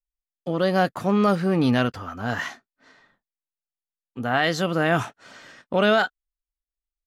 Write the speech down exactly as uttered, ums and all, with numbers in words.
俺がこんな風になるとはな。大丈夫だよ。俺は